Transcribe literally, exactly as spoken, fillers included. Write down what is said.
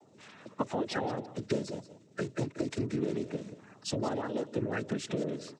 Before children, I don't think they do anything. So why not let them write their stories?